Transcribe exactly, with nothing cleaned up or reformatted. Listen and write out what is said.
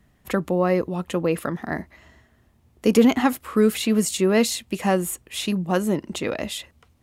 after Boy walked away from her. They didn't have proof she was Jewish because she wasn't Jewish.